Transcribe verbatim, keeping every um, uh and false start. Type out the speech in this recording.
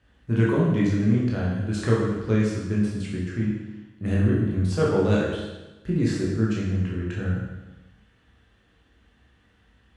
The de Gondis, in the meantime, had discovered the place of Vincent's retreat, and had written him several letters, piteously urging him to return.